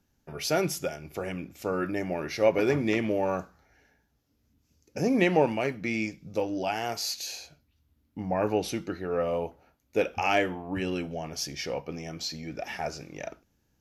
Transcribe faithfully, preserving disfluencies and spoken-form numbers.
ever since then for him, for Namor to show up. I think Namor, I think Namor might be the last Marvel superhero that I really want to see show up in the M C U that hasn't yet.